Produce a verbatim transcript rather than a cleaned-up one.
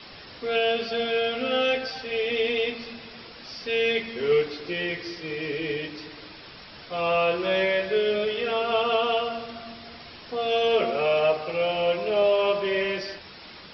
Resurrexit, sicut dixit, Alleluia, ora pro nobis